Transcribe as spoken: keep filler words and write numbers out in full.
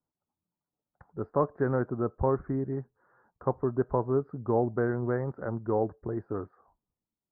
The stock generated a porphyry, copper deposits, gold-bearing veins, and gold placers.